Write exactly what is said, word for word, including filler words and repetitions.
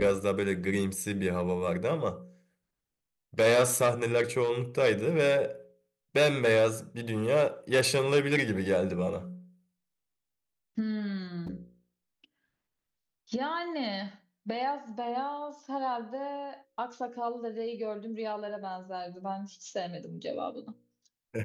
Biraz daha böyle grimsi bir hava vardı ama beyaz sahneler çoğunluktaydı ve bembeyaz bir dünya yaşanılabilir gibi geldi bana. Hmm. Yani beyaz beyaz herhalde aksakallı dedeyi gördüğüm rüyalara benzerdi. Ben hiç sevmedim bu cevabını.